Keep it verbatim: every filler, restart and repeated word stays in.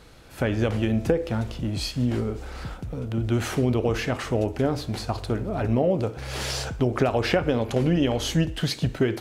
Pfizer BioNTech, hein, qui est ici euh, de, de fonds de recherche européens, c'est une start-up allemande. Donc la recherche, bien entendu, et ensuite tout ce qui peut être